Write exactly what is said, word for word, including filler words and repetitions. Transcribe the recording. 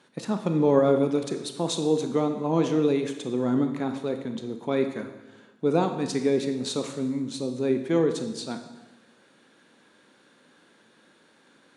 It happened, moreover, that it was possible to grant large relief to the Roman Catholic and to the Quaker without mitigating the sufferings of the Puritan sect.